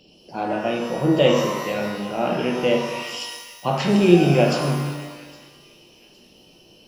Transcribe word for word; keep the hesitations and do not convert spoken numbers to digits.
다 나가 있고 혼자 있을 때라든가 이럴 때 밥 한 끼가 참